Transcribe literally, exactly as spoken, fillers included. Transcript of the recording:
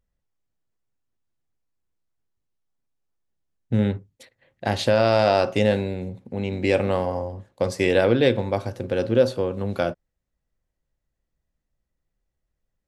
Mm. ¿Allá tienen un invierno considerable con bajas temperaturas o nunca?